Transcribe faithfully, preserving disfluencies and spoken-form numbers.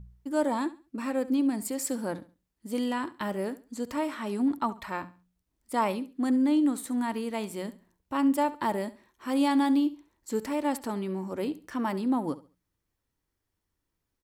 चन्डीगढ़आ भारतनि मोनसे सोहोर, जिल्ला आरो जुथाइ हायुं आवथा, जाय मोननै नसुङारि रायजो पान्जाब आरो हारियाणानि जुथाइ राजथावनि महरै खामानि मावो।